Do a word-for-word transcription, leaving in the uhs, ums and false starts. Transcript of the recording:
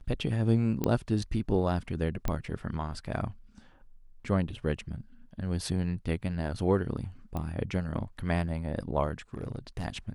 Petya, having left his people after their departure from Moscow, joined his regiment, and was soon taken as orderly by a general commanding a large guerrilla detachment.